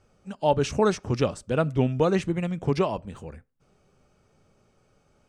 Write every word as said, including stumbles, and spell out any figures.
این آبشخورش کجاست؟ برم دنبالش ببینم این کجا آب میخوره.